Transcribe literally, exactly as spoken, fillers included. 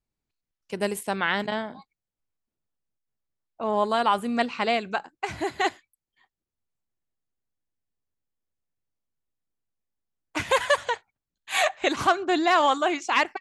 كده لسه معانا. اه والله العظيم ما الحلال بقى. الحمد لله والله مش عارفة